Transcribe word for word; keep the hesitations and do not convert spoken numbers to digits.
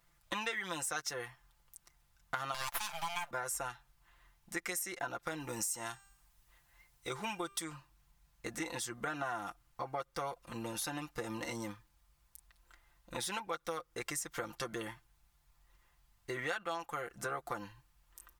Nde women sachere. Ana basa. Dekesi anapandonsia. Ehumbotu edi nsubrana oboto ndonsonim pem na enyim. Nsunu boto ekisi prem tobere. Ewia donkor derekon.